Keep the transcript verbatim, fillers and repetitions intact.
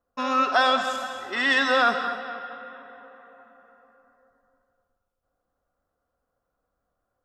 الأفئدة